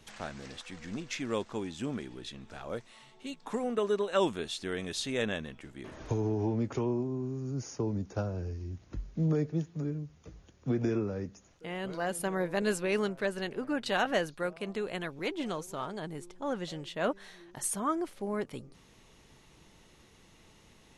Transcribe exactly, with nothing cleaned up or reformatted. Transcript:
Prime Minister Junichiro Koizumi was in power, he crooned a little Elvis during a C N N interview. Hold me close, hold me tight, make me little with the light. And last summer, Venezuelan President Hugo Chavez broke into an original song on his television show, a song for the